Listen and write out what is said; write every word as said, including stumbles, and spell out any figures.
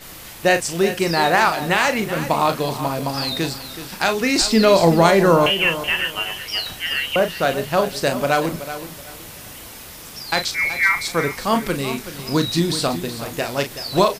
that's leaking that out, and that even boggles my mind, because at least, you know, a writer or a website, it helps them, but I would actually for the company would do something like that. Like, what